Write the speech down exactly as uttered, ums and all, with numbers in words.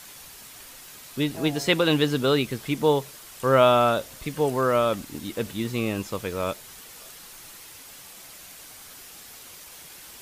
We we disabled invisibility because people were uh people were uh abusing it and stuff like that.